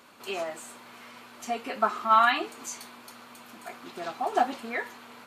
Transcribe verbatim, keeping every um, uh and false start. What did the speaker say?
is take it behind, if I can get a hold of it here,